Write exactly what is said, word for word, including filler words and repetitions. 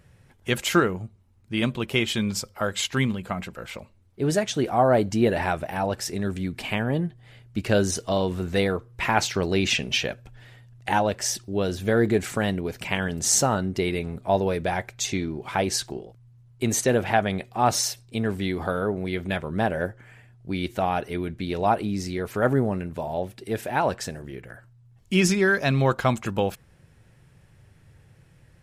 If true, the implications are extremely controversial. It was actually our idea to have Alex interview Karen because of their past relationship. Alex was very good friend with Karen's son, dating all the way back to high school. Instead of having us interview her when we have never met her, we thought it would be a lot easier for everyone involved if Alex interviewed her. Easier and more comfortable.